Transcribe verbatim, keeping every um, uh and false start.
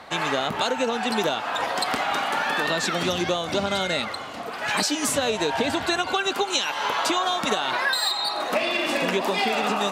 입니다. 빠르게 던집니다. 또 다시 공격 리바운드 하나은행. 다시 인사이드. 계속되는 골밑 공략. 튀어나옵니다. 공격권 케이디비 생명